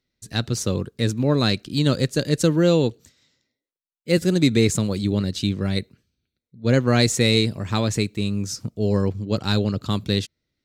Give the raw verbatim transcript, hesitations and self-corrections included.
episode is more like, you know, it's a it's a real, it's going to be based on what you want to achieve, right? Whatever I say or how I say things or what I want to accomplish,